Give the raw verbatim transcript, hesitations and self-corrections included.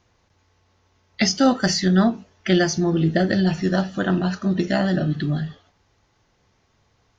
Esto ocasionó que las movilidad en la ciudad fuera más complicada de lo habitual.